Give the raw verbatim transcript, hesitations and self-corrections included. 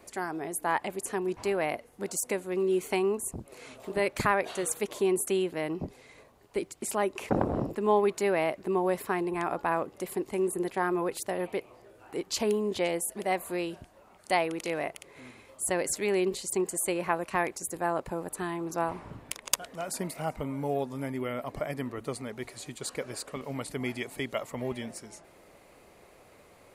drama is that every time we do it, we're discovering new things. The characters, Vicky and Stephen, it's like the more we do it, the more we're finding out about different things in the drama, which they're a bit, it changes with every day we do it. So it's really interesting to see how the characters develop over time as well. That, that seems to happen more than anywhere up at Edinburgh, doesn't it? Because you just get this kind of almost immediate feedback from audiences.